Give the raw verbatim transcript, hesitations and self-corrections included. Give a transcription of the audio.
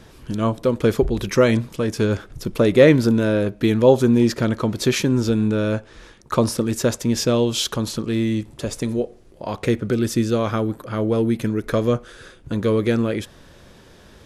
You know, don't play football to train, play to, to play games and uh, be involved in these kind of competitions and uh, constantly testing yourselves, constantly testing what our capabilities are, how we, how well we can recover and go again. Like.